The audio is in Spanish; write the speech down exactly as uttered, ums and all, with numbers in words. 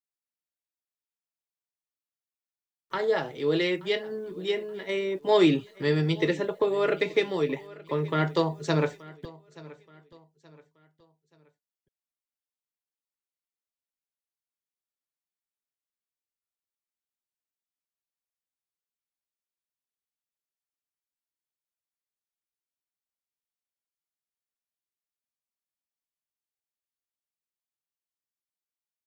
Ah, ya, igual es bien, bien eh, móvil. Me, me, me interesan los juegos R P G móviles. Con, con harto. O sea, me refiero.